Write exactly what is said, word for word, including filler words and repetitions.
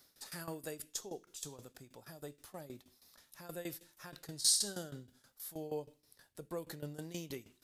how they've talked to other people, how they prayed, how they've had concern for the broken and the needy.